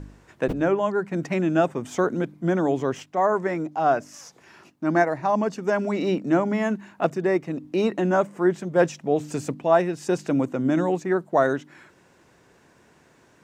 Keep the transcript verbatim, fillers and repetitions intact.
that no longer contain enough of certain minerals are starving us. No matter how much of them we eat, no man of today can eat enough fruits and vegetables to supply his system with the minerals he requires